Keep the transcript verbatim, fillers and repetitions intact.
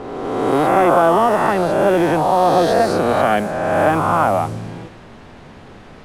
played by one of the famous television horror hostesses of the time, Ben Hira.